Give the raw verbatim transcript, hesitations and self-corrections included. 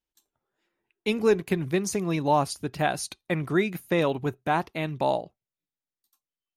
England convincingly lost the Test, and Greig failed with bat and ball.